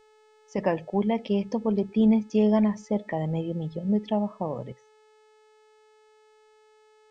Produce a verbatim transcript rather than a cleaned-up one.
Se calcula que estos boletines llegan a cerca de medio millón de trabajadores.